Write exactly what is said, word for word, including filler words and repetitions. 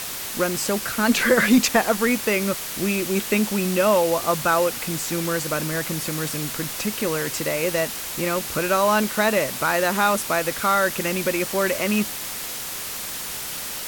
runs so contrary to everything we, we think we know about consumers, about American consumers in particular today, that, you know, put it all on credit, buy the house, buy the car, can anybody afford any?